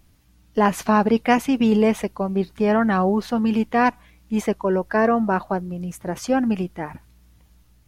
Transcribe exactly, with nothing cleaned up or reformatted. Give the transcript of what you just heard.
Las fábricas civiles se convirtieron a uso militar y se colocaron bajo administración militar.